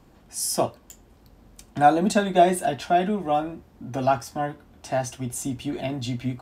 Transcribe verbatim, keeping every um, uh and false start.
So now let me tell you guys, I try to run the Luxmark test with C P U and G P U